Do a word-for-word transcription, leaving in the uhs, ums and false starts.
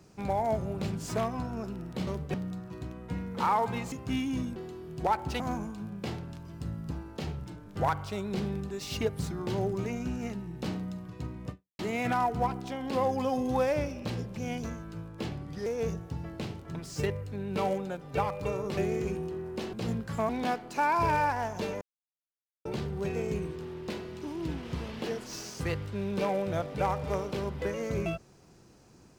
Morning sun, I'll be deep watching, watching the ships roll in. Then I'll watch them roll away again. Yeah, I'm sitting on the dock of the bay, and come the tide away. Ooh, I'm just sitting on the dock of the bay.